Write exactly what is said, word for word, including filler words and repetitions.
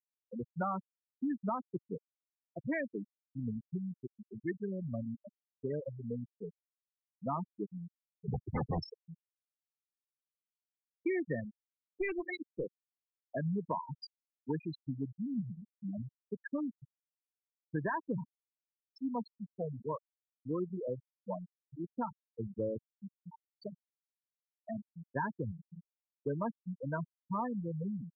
And if not, here's not the trick. Apparently, he maintains that the original money of the share of the main source not given to the purpose of it. Here then, here's the main source, and the boss wishes to redeem him from the contract. For that to happen, he must perform work worthy of one to attack as well as to attack. And for that to happen, there must be enough time remaining